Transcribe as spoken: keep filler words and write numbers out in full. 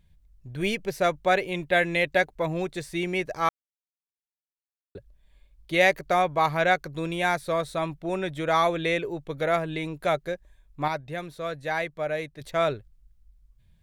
द्वीपसभपर इंटरनेटक पहुँच सीमित आ अधूरा छल, किएक तँ बाहरक दुनियासँ सम्पूर्ण जुड़ाव लेल उपग्रह लिङ्कक माध्यमसँ जाय पड़ैत छल।